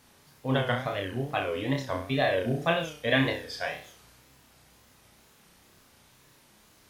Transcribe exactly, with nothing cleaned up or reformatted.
Una caza del búfalo y una estampida de búfalos eran necesarios.